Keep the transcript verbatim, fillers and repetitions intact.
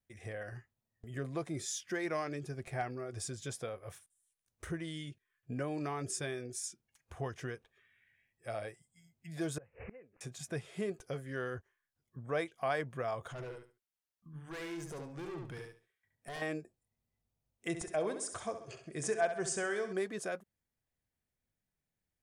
hair. You're looking straight on into the camera. This is just a, a pretty no-nonsense portrait. Uh, there's a hint, just a hint of your right eyebrow kind of raised a little bit. And it's, I wouldn't call, is it adversarial? Maybe it's ad.